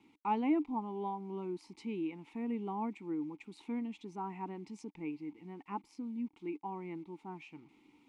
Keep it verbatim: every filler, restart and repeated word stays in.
I lay upon a long, low settee in a fairly large room which was furnished as I had anticipated in an absolutely oriental fashion.